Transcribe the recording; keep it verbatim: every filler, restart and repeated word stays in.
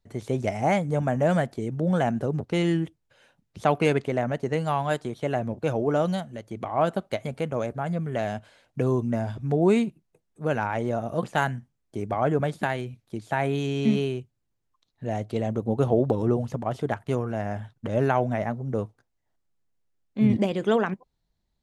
thì sẽ giả, nhưng mà nếu mà chị muốn làm thử một cái, sau khi mà chị làm đó chị thấy ngon á, chị sẽ làm một cái hũ lớn á, là chị bỏ tất cả những cái đồ em nói giống như là đường nè, muối, với lại ờ, ớt xanh, chị bỏ vô máy xay, chị Ừ. xay là chị làm được một cái hũ bự luôn, xong bỏ sữa đặc vô là để lâu ngày ăn cũng được. Ừ, Ừ. để được lâu lắm.